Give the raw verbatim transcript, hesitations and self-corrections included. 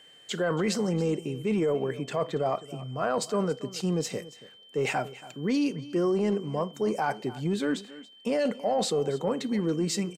Instagram recently made a video where he talked about a milestone that the team has hit. They have three billion monthly active users, and also they're going to be releasing